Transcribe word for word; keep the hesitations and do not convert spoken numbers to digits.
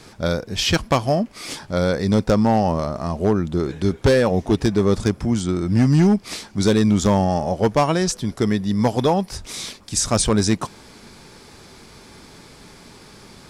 Euh, chers parents, euh, et notamment euh, un rôle de, de père aux côtés de votre épouse Miu Miu, vous allez nous en, en reparler. C'est une comédie mordante qui sera sur les écrans